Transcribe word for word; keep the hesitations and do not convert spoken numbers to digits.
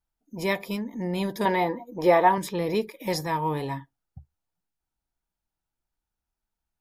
Jakin Newtonen jaraunslerik ez dagoela.